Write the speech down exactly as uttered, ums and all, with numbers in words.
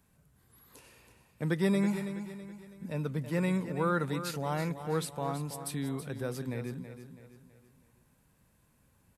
In beginning, and the beginning word of each line corresponds to a designated